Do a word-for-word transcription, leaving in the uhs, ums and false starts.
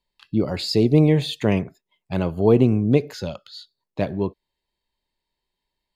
You are saving your strength and avoiding mix-ups that will